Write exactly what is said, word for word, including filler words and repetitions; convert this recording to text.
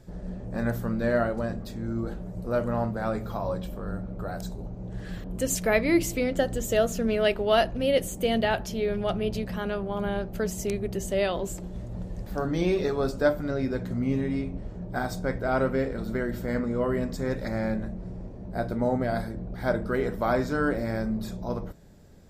And then from there, I went to Lebanon Valley College for grad school. Describe your experience at DeSales for me. Like, what made it stand out to you and what made you kind of want to pursue DeSales? For me, it was definitely the community aspect out of it. It was very family oriented, and at the moment I had a great advisor, and all the